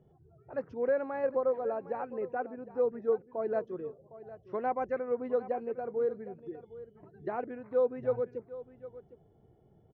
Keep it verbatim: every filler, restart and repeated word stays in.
আরে চোরের মায়ের বড় গলা, যার নেতার বিরুদ্ধে অভিযোগ কয়লা চোরের, সোনা পাচারের অভিযোগ যার নেতার বইয়ের বিরুদ্ধে, যার বিরুদ্ধে অভিযোগ হচ্ছে